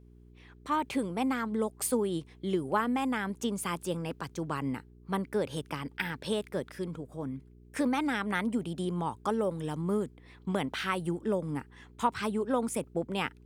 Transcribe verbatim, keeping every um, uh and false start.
พอถึงแม่น้ำลกซุยหรือว่าแม่น้ำจินซาเจียงในปัจจุบันน่ะมันเกิดเหตุการณ์อาเพศเกิดขึ้นทุกคนคือแม่น้ำนั้นอยู่ดีๆหมอกก็ลงแล้วมืดเหมือนพายุลงอ่ะพอพายุลงเสร็จปุ๊บเนี่ย